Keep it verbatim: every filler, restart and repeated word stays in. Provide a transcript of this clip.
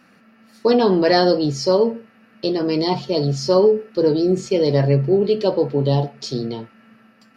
Fue nombrado Guizhou en homenaje a Guizhou, provincia de la República Popular China.